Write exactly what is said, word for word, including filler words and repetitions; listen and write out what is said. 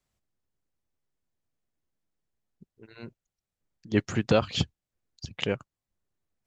Mm. Il est plus dark, c'est clair.